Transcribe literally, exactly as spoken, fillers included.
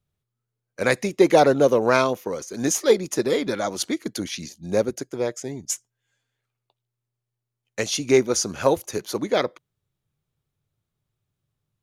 And I think they got another round for us. And this lady today that I was speaking to, she's never took the vaccines. And she gave us some health tips. So we got to